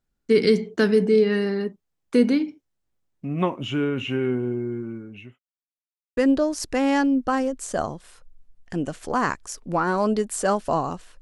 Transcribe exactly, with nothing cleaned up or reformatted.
Et et t'avais des euh, T D? Non, je, je, je Spindle span by itself, and the flax wound itself off